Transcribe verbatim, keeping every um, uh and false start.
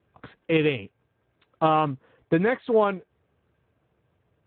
It ain't. Um, the next one,